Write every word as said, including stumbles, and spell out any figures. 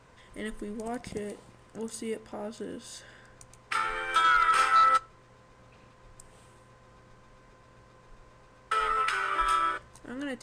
And if we watch it, we'll see it pauses. I'm gonna